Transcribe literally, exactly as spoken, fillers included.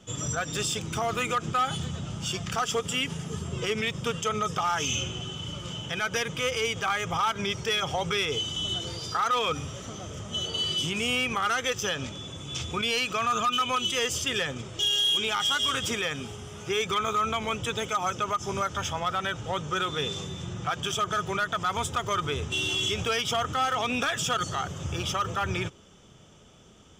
রাজ্যের শিক্ষা অধিকর্তা শিক্ষা সচিব এই মৃত্যুর জন্য দায়ী। এনাদেরকে এই দায়ভার নিতে হবে, কারণ যিনি মারা গেছেন উনি এই গণধর্ণা মঞ্চে এসেছিলেন। উনি আশা করেছিলেন যে এই গণধর্ণা মঞ্চ থেকে হয়তোবা কোনো একটা সমাধানের পথ বেরোবে, রাজ্য সরকার কোনো একটা ব্যবস্থা করবে, কিন্তু এই সরকার অন্ধের সরকার। এই সরকার নির